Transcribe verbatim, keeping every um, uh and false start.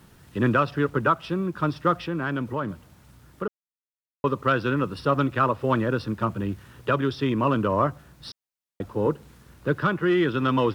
in industrial production, construction, and employment. But the president of the Southern California Edison Company, W C Mullendore, said, I quote, "The country is in the most